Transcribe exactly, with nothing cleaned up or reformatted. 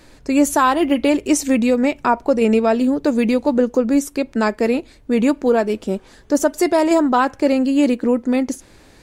तो ये सारे डिटेल इस वीडियो में आपको देने वाली हूँ, तो वीडियो को बिल्कुल भी स्किप ना करें, वीडियो पूरा देखें। तो सबसे पहले हम बात करेंगे ये रिक्रूटमेंट